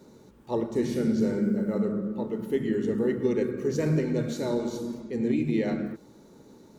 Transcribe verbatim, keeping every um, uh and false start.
Politicians and, and other public figures are very good at presenting themselves in the media